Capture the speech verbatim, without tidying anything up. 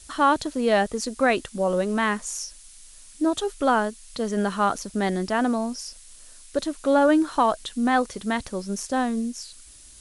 The heart of the earth is a great wallowing mass, not of blood, as in the hearts of men and animals, but of glowing hot, melted metals and stones.